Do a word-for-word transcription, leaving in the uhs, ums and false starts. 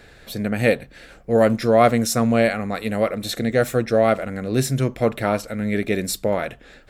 into my head. Or I'm driving somewhere and I'm like, you know what, I'm just going to go for a drive and I'm going to listen to a podcast and I'm going to get inspired.